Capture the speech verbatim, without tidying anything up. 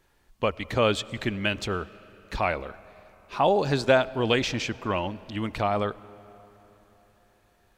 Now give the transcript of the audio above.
but because you can mentor Kyler. How has that relationship grown, you and Kyler?